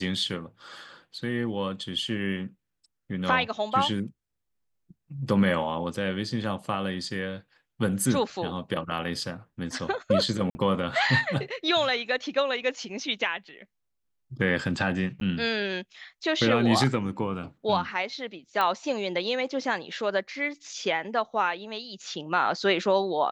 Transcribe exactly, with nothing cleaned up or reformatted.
经事了，所以我只是，you 发一 know，个红包，就是都没有啊。我在微信上发了一些文字，然祝福，后表达了一下。没错，你是怎么过的？用了一个提供了一个情绪价值。对，很差劲。嗯，嗯，就不知是我，道你是怎么过的？我嗯还是比较幸运的，因为就像你说的，之前的话，因为疫情嘛，所以说我